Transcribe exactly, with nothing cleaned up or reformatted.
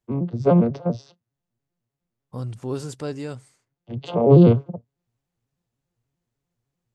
gesammelt hast. Und wo ist es bei dir? Zu Hause.